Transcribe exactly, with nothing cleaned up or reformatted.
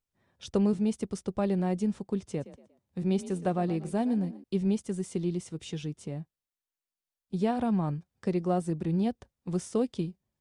что мы вместе поступали на один факультет, вместе сдавали экзамены и вместе заселились в общежитие. Я Роман, кореглазый брюнет, высокий,